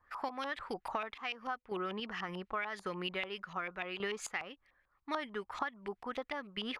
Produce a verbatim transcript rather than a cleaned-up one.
সময়ত সুখৰ ঠাই হোৱা পুৰণি ভাঙি পৰা জমিদাৰী ঘৰ বাৰীলৈ চাই মই দুখত বুকুত এটা বিষ